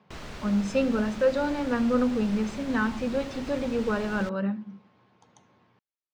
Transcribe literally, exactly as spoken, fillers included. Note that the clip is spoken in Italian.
Ogni singola stagione vengono quindi assegnati due titoli di uguale valore.